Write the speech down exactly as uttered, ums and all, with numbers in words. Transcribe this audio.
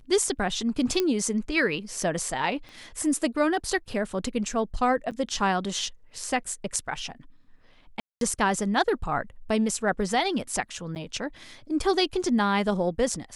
This suppression continues in theory, so to say, since the grown-ups are careful to control part of the childish sex expression and disguise another part by misrepresenting its sexual nature until they can deny the whole business.